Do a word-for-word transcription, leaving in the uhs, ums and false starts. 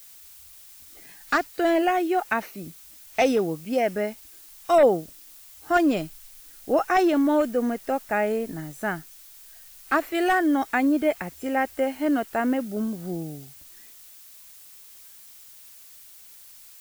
Atɔe la yɔ afi eye wòbiae be, o, xɔ̃nye, wo ayemɔwo dometɔ kae nàzã? Afi la nɔ anyi ɖe ati la te henɔ tame bum ʋuu.